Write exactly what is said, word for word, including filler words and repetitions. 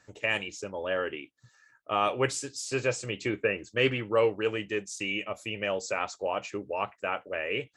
uncanny similarity, uh, which suggests to me two things. Maybe Roe really did see a female Sasquatch who walked that way,